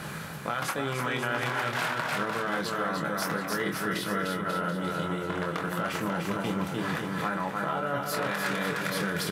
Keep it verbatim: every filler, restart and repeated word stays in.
Last thing you might not have, rubberized grommets. They're great for sort of uh, making more professional looking final products. And it serves